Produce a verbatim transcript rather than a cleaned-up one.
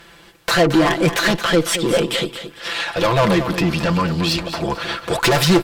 très bien et très près de ce qu'il a écrit. Alors là, on a écouté évidemment une musique pour, pour clavier.